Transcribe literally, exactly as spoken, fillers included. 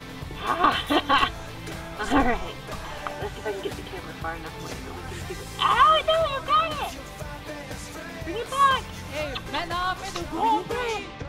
Alright. Let's see if I can get the camera far enough away so we can see this. Ow, no, you got it! Bring it back! Hey, man up in the wall,